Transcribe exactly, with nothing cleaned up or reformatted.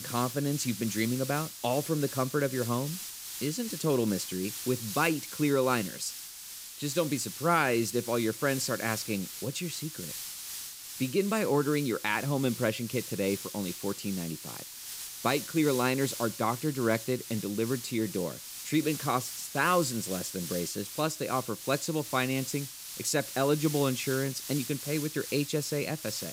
confidence you've been dreaming about, all from the comfort of your home? Isn't a total mystery with Bite Clear Aligners. Just don't be surprised if all your friends start asking, what's your secret? Begin by ordering your at-home impression kit today for only fourteen ninety-five. Bite Clear Aligners are doctor-directed and delivered to your door. Treatment costs thousands less than braces, plus they offer flexible financing, accept eligible insurance, and you can pay with your H S A F S A.